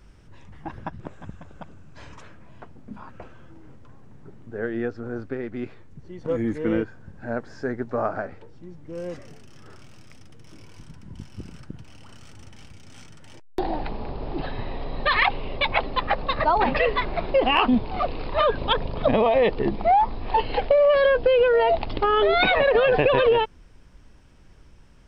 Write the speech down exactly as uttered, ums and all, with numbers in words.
There he is with his baby. She's hooked. He's good. Gonna have to say goodbye. She's good. Going. What? He had a big erect tongue.